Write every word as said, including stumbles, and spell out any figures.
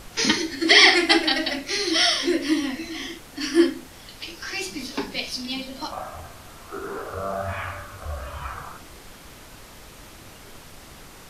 Crispy little bits from the end of the pot.